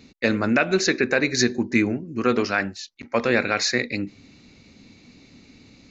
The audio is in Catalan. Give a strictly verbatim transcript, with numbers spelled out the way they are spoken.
El mandat del secretari executiu dura dos anys i pot allargar-se en